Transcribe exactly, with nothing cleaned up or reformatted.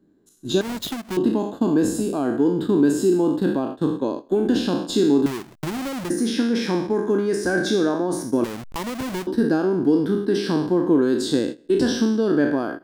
জানাচ্ছেন প্রতিপক্ষ মেসি আর বন্ধু মেসির মধ্যে পার্থক্য কোনটা সবচেয়ে মধুর। লিওনেল মেসির সঙ্গে সম্পর্ক নিয়ে সার্জিও রামোস বলেন, আমাদের মধ্যে দারুণ বন্ধুত্বের সম্পর্ক রয়েছে, এটা সুন্দর ব্যাপার।